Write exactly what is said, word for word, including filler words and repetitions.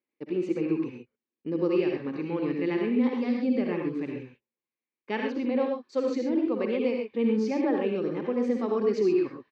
el príncipe y duque. No podía haber matrimonio entre la reina y alguien de rango inferior. Carlos primero solucionó el inconveniente renunciando al reino de Nápoles en favor de su hijo,